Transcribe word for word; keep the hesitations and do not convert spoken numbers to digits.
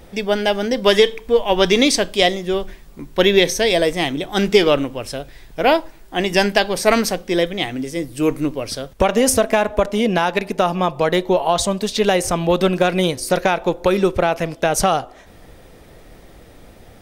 ती भन्दा भन्दै बजेटको अवधि नै सकिहाल्ने जो परिवेश छ यसलाई चाहिँ हामीले अन्त्य गर्नुपर्छ र अनि जनताको श्रम शक्तिलाई पनि हामीले चाहिँ जोड्नुपर्छ। प्रदेश सरकारप्रति नागरिक तहमा बढेको असन्तुष्टिलाई सम्बोधन गर्ने सरकारको पहिलो प्राथमिकता छ।